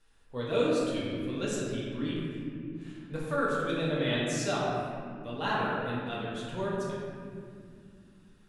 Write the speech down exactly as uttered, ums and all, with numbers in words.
For those two Felicity breathed, the first within a man's self, the latter in others towards him.